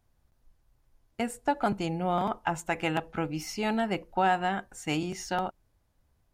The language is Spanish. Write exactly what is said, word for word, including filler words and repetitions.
Esto continuó hasta que la provisión adecuada se hizo